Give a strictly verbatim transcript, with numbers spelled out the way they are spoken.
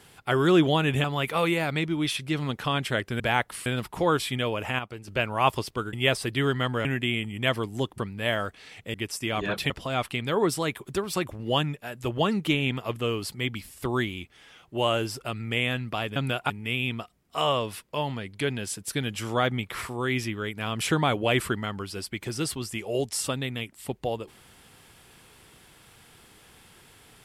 I really wanted him, like, oh, yeah, maybe we should give him a contract in the back. And, of course, you know what happens, Ben Roethlisberger. And, yes, I do remember opportunity, and you never look from there. It gets the opportunity. Yep. Playoff game. There was, like, there was like one uh, – the one game of those, maybe three, was a man by the, the name of – oh, my goodness, it's going to drive me crazy right now. I'm sure my wife remembers this because this was the old Sunday Night Football that –